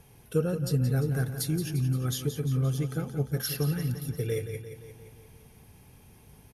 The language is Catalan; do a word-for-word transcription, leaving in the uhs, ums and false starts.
Directora General d'Arxius i Innovació Tecnològica o persona en qui delegue.